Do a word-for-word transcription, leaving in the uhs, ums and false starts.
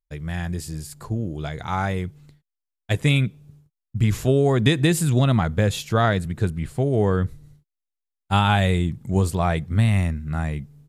like, man, this is cool. Like I, I think before th this is one of my best strides, because before I was like, man, like